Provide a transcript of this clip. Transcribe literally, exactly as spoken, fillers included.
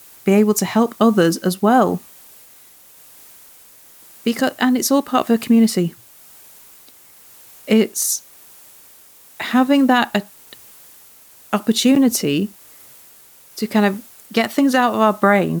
be able to help others as well. Because, and it's all part of a community. It's having that uh, opportunity to kind of get things out of our brain